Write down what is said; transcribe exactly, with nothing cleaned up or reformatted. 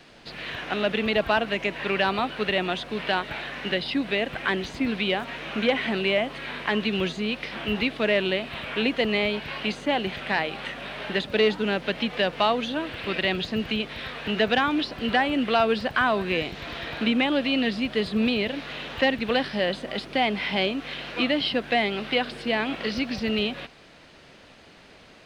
En la primera part d'aquest programa podrem escoltar de Schubert, en Sylvia, Wir haben Lied, en die Musik, die Forelle, Litanei i Seligkeit. Després d'una petita pausa podrem sentir de Brahms, Dein blaues Auge. Die melodie ziet es meer, vergebleches Steinheim i de Chopin, Persian, Zigzini,